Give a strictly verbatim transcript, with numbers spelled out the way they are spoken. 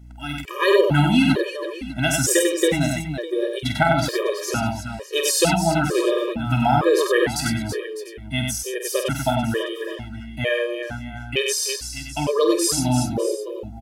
Like, I don't know either. And that's the same thing that each economist feels. So, it's so wonderful. The model is great experience. It's, it's such a fun read. And it's a really slow